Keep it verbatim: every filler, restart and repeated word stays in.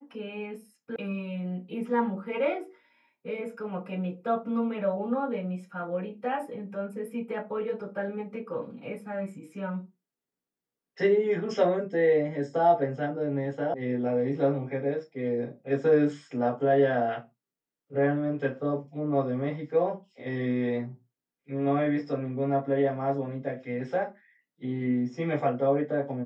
que es en Isla Mujeres. Es como que mi top número uno de mis favoritas, entonces sí te apoyo totalmente con esa decisión. Sí, justamente estaba pensando en esa, eh, la de Islas Mujeres, que esa es la playa realmente top uno de México. Eh, no he visto ninguna playa más bonita que esa. Y sí me faltó ahorita